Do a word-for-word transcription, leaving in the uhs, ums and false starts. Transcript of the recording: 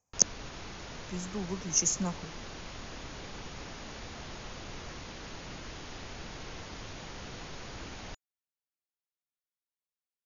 Пизду выключись нахуй.